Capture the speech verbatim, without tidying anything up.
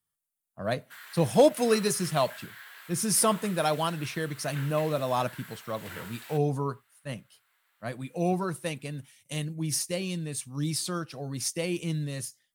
All right. So hopefully this has helped you. This is something that I wanted to share because I know that a lot of people struggle here. We overthink, right? We overthink and, and we stay in this research or we stay in this,